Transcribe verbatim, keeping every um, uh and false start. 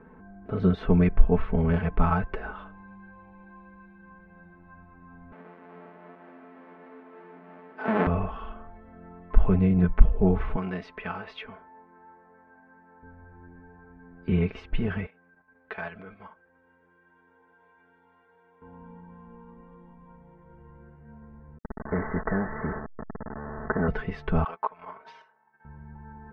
dans un sommeil profond et réparateur. Alors, prenez une profonde inspiration et expirez calmement. Et c'est ainsi que notre histoire commence.